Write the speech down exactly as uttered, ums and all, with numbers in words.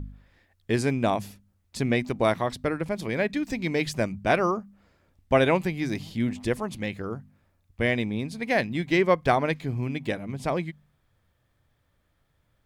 is enough to make the Blackhawks better defensively. And I do think he makes them better, but I don't think he's a huge difference maker by any means. And again, you gave up Dominic Kahun to get him. It's not like you...